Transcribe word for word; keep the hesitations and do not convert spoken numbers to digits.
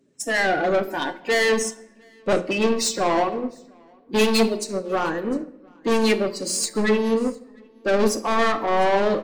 to other factors, but being strong, being able to run, being able to screen, those are all